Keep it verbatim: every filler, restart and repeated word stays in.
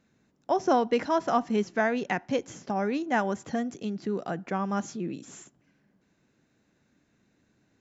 Also, because of his very epic story that was turned into a drama series.